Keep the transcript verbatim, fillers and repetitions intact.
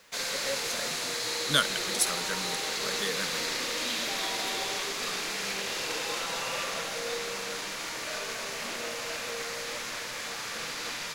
No, no, we just have a general idea, don't we?